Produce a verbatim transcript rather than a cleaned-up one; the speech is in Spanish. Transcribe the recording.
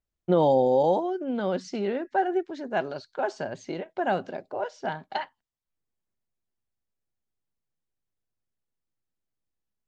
No, no sirve para depositar las cosas, sirve para otra cosa.